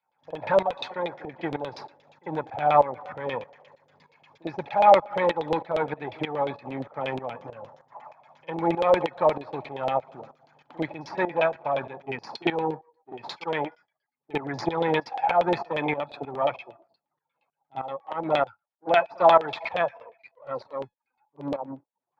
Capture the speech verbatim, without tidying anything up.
and how much strength you've given us in the power of prayer. There's the power of prayer to look over the heroes in Ukraine right now. And we know that God is looking after them. We can see that by the, their skill, their strength, their resilience, how they're standing up to the Russians. Uh, I'm a lapsed Irish Catholic, uh, so I'm, I'm